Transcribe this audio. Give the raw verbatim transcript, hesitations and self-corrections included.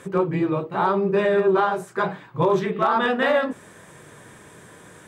To bilo tam, gde laska goži plamenem.